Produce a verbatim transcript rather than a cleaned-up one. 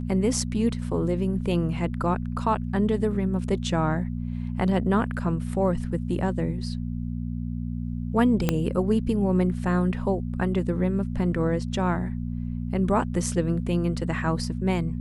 And this beautiful living thing had got caught under the rim of the jar, and had not come forth with the others. One day a weeping woman found hope under the rim of Pandora's jar, and brought this living thing into the house of men.